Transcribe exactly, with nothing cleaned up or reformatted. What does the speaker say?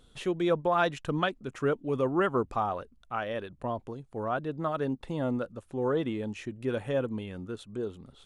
She'll be obliged to make the trip with a river pilot, I added promptly, for I did not intend that the Floridian should get ahead of me in this business.